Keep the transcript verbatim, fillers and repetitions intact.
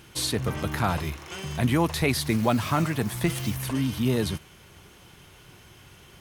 sip of Bacardi, and you're tasting one hundred fifty-three years of